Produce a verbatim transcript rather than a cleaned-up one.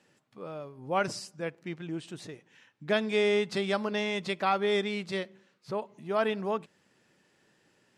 uh, words that people used to say. Gange che Yamune che Kaveri che. So you are invoking.